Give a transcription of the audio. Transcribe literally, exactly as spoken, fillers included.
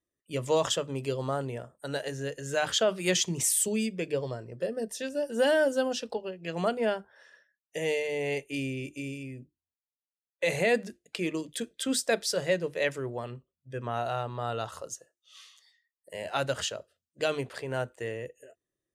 יבוא עכשיו מגרמניה, זה, זה עכשיו יש ניסוי בגרמניה, באמת, שזה, זה, זה מה שקורה, גרמניה אה, היא, היא ahead, כאילו, two, two steps ahead of everyone במהלך הזה, אה, עד עכשיו, גם מבחינת, אה,